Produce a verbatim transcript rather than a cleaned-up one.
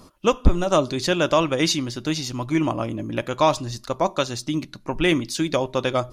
Lõppev nädal tõi selle talve esimese tõsisema külmalaine, millega kaasnesid ka pakkasest tingitud probleemid sõiduautodega